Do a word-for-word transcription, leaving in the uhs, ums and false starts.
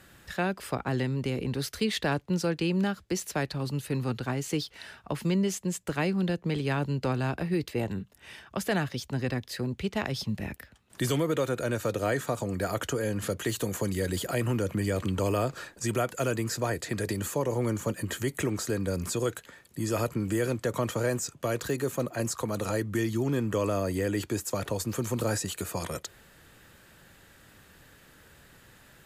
Beitrag, vor allem der Industriestaaten, soll demnach bis zweitausendfünfunddreißig auf mindestens dreihundert Milliarden Dollar erhöht werden. Aus der Nachrichtenredaktion Peter Eichenberg. Die Summe bedeutet eine Verdreifachung der aktuellen Verpflichtung von jährlich hundert Milliarden Dollar. Sie bleibt allerdings weit hinter den Forderungen von Entwicklungsländern zurück. Diese hatten während der Konferenz Beiträge von eins Komma drei Billionen Dollar jährlich bis zweitausendfünfunddreißig gefordert.